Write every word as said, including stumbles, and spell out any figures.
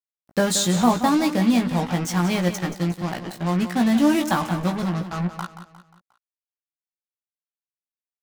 的时候，当那个念头很强烈的产生出来的时候，你可能就会去找很多不同的方法。